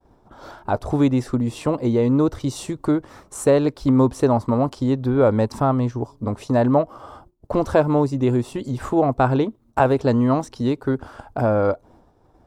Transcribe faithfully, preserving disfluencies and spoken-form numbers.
à trouver des solutions. Et il y a une autre issue que celle qui m'obsède en ce moment, qui est de euh, mettre fin à mes jours. Donc finalement, contrairement aux idées reçues, il faut en parler avec la nuance qui est que euh,